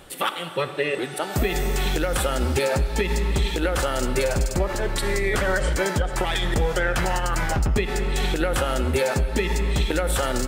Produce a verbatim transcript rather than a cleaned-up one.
fucking party with some pin killers and their pin killers and their what the tears they just crying for their mom. Pin killers and their pin killers and